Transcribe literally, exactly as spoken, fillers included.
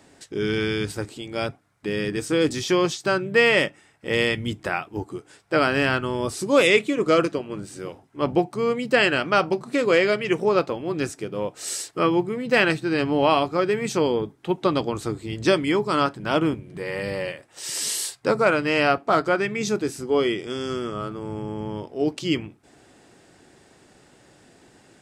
う作品があって、で、それを受賞したんで、えー、見た、僕。だからね、あのー、すごい影響力あると思うんですよ。まあ僕みたいな、まあ僕結構映画見る方だと思うんですけど、まあ僕みたいな人でも、あ、アカデミー賞取ったんだこの作品、じゃあ見ようかなってなるんで、だからね、やっぱアカデミー賞ってすごい、うん、あのー、大きい、